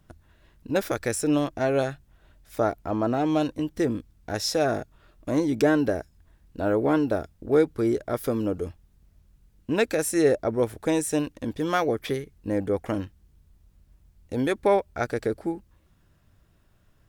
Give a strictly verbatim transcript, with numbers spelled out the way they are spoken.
Ne fa kɛse no ara fa amanaman ntam ahyɛ a ɔne Uganda na Rwanda wɔapue afam no do. Ne kɛse yɛ aborɔfo kwansin mpem awɔtwe na aduɔkron. Mbepɔw akakaku